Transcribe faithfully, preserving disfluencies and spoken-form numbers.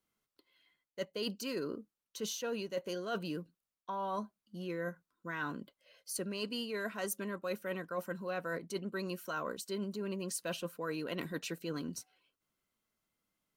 that they do to show you that they love you all year round. So maybe your husband or boyfriend or girlfriend, whoever, didn't bring you flowers, didn't do anything special for you, and it hurt your feelings.